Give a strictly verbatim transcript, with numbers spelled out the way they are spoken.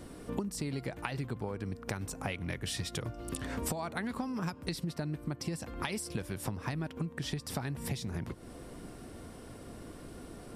unzählige alte Gebäude mit ganz eigener Geschichte. Vor Ort angekommen, habe ich mich dann mit Matthias Eislöffel vom Heimat- und Geschichtsverein Fechenheim getroffen.